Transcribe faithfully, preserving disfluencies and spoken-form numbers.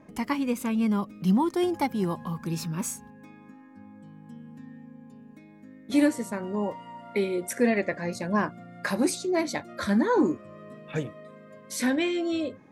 高秀さんへのリモートインタビューをお送りします。広瀬さんの、えー、作られた会社が株式会社かなう、はい、社名に